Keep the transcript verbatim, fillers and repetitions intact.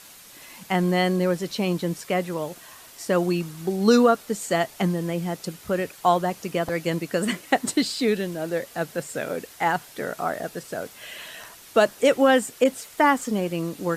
And then there was a change in schedule. So we blew up the set, and then they had to put it all back together again because they had to shoot another episode after our episode. But it was, it's fascinating working